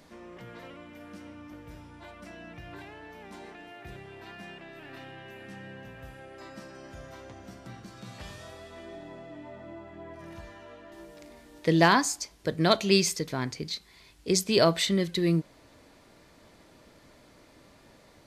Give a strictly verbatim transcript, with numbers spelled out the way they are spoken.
The last but not least advantage is the option of doing